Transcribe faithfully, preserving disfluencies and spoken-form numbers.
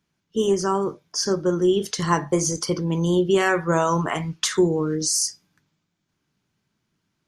He is also believed to have visited Menevia, Rome and Tours.